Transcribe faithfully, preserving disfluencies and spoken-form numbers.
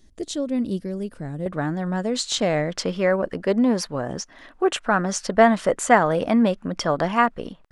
The children eagerly crowded round their mother's chair to hear what the good news was, which promised to benefit Sally and make Matilda happy.